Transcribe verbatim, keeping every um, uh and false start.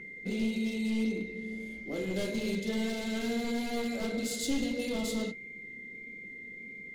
والذي جاء بالصدق وصدق